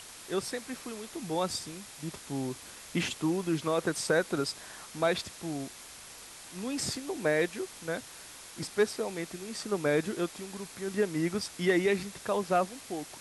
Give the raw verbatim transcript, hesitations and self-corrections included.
eu sempre fui muito bom assim, de tipo, estudos, notas, etcétera. Mas, tipo, no ensino médio, né? Especialmente no ensino médio, eu tinha um grupinho de amigos e aí a gente causava um pouco.